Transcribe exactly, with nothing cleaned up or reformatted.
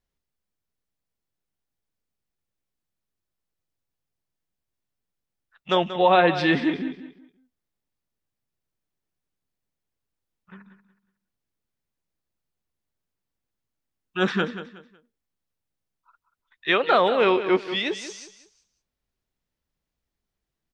Não pode. Eu não, eu, eu fiz.